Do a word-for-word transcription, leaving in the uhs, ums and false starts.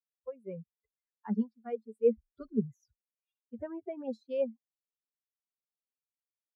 Pois é, a gente vai dizer tudo isso. E também vai mexer